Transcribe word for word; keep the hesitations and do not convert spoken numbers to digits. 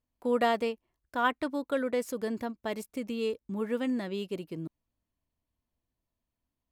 കൂടാതെ, കാട്ടുപൂക്കളുടെ സുഗന്ധം പരിസ്ഥിതിയെ മുഴുവൻ നവീകരിക്കുന്നു.